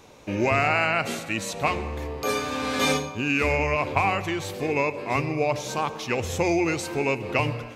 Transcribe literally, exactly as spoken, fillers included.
Wasty skunk, your heart is full of unwashed socks, your soul is full of gunk.